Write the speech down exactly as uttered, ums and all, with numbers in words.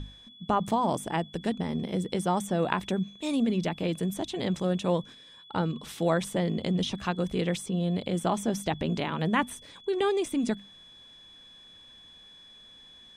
Bob Falls at the Goodman is, is also, after many, many decades and such an influential um, force in, in the Chicago theater scene, is also stepping down. And that's, we've known these things are